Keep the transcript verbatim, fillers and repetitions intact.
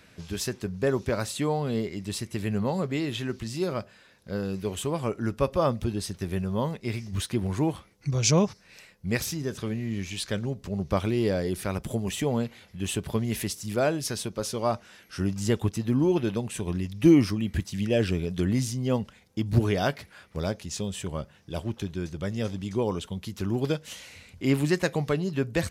de cette belle opération et, et de cet événement, eh bien, j'ai le plaisir euh, de recevoir le papa un peu de cet événement, Éric Bousquet, bonjour. Bonjour. Merci d'être venu jusqu'à nous pour nous parler et faire la promotion hein, de ce premier festival. Ça se passera, je le disais, à côté de Lourdes, donc sur les deux jolis petits villages de Lézignan et Bourréac, voilà, qui sont sur la route de, de Bagnères de Bigorre lorsqu'on quitte Lourdes. Et vous êtes accompagné de Bertrand